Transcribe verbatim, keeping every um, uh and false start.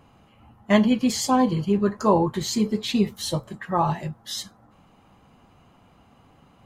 And he decided he would go to see the chiefs of the tribes.